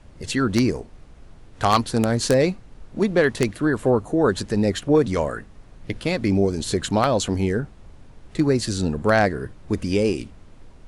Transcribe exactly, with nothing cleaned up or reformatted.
It's your deal. Thompson, I say, we'd better take three or four quarts at the next wood yard. It can't be more than six miles from here. Two Aces and a bragger, with the aid.